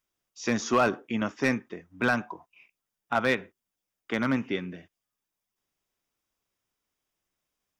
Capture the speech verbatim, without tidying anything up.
sensual, inocente, blanco. a ver, que no me entiende.